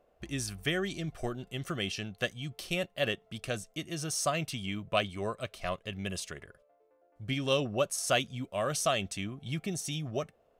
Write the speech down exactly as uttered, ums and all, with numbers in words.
is very important information that you can't edit because it is assigned to you by your account administrator. Below what site you are assigned to, you can see what